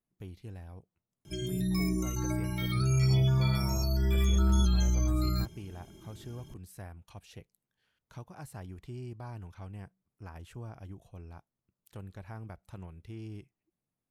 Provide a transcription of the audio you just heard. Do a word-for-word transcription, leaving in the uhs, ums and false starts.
ปีที่แล้วมีครูวัยเกษียณคนหนึ่งเขาก็เกษียณอายุมาได้ประมาณ สี่ห้า ปีแล้วเขาชื่อว่าคุณแซมคอปเชคเขาก็อาศัยอยู่ที่บ้านของเขาเนี่ยหลายชั่วอายุคนละจนกระทั่งแบบถนนที่